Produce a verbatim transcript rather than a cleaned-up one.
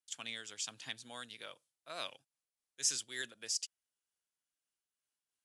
twenty years or sometimes more, and you go, "Oh, this is weird that this team